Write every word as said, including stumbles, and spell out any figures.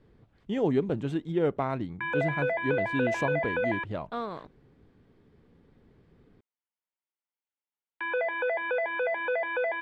因为我原本就是一二八零，就是它原本是双北月票。嗯。